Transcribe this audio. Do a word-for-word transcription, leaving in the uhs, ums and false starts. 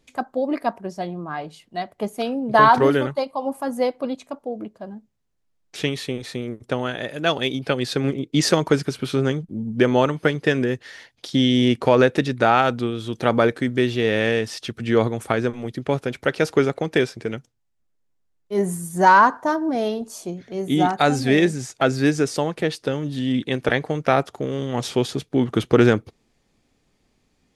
política pública para os animais, né? Porque sem Um dados controle, não né? tem como fazer política pública, né? Sim, sim, sim. Então, é, é- não, é- então isso é, mu- isso é uma coisa que as pessoas nem demoram para entender, que coleta de dados, o trabalho que o I B G E, esse tipo de órgão faz é muito importante para que as coisas aconteçam, entendeu? Exatamente, E às exatamente. vezes, às vezes é só uma questão de entrar em contato com as forças públicas, por exemplo.